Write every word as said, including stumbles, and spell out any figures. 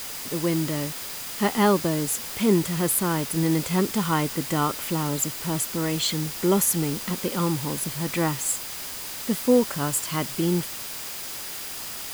at the window, her elbows pinned to her sides in an attempt to hide the dark flowers of perspiration blossoming at the armholes of her dress. The forecast had been